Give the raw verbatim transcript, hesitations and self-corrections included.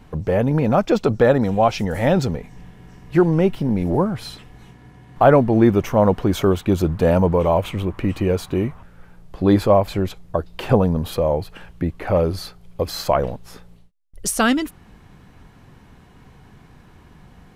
Abandoning me, and not just abandoning me and washing your hands of me. You're making me worse. I don't believe the Toronto Police Service gives a damn about officers with P T S D. Police officers are killing themselves because of silence. Simon